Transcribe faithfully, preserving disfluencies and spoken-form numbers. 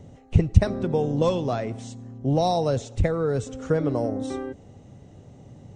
contemptible lowlifes, lawless terrorist criminals.